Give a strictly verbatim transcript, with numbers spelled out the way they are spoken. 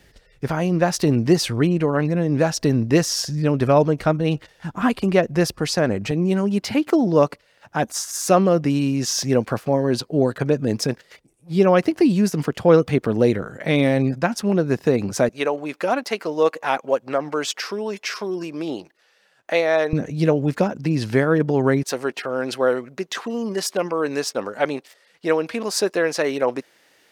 If I invest in this REIT, or I'm going to invest in this, you know, development company, I can get this percentage. And, you know, you take a look at some of these, you know, performers or commitments, and, you know, I think they use them for toilet paper later. And that's one of the things that, you know, we've got to take a look at what numbers truly, truly mean. And, you know, we've got these variable rates of returns where between this number and this number, I mean, you know, when people sit there and say, you know,